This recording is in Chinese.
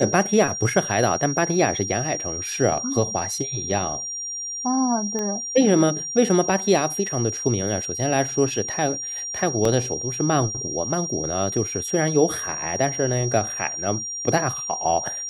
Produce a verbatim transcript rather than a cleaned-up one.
呃，芭提雅不是海岛，但芭提雅是沿海城市，和华欣一样。啊，对，为什么？为什么芭提雅非常的出名呢？首先来说是泰泰国的首都是曼谷，曼谷呢就是虽然有海，但是那个海呢不太好，